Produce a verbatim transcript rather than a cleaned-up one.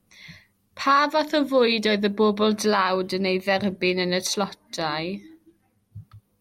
Pa fath o fwyd oedd y bobl dlawd yn ei dderbyn yn y tlotau?